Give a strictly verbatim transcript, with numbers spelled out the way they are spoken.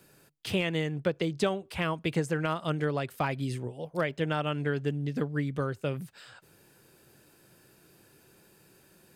canon, but they don't count because they're not under like Feige's rule, right? They're not under the the rebirth of